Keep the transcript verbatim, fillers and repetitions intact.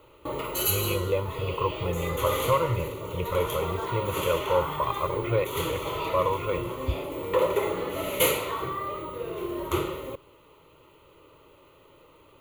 Мы не являемся ни крупными импортерами, ни производителями стрелкового оружия и легких вооружений.